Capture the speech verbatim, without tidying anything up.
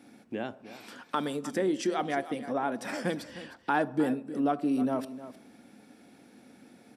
Yeah. I mean, to tell you the truth, I mean, I think a lot of times I've been lucky enough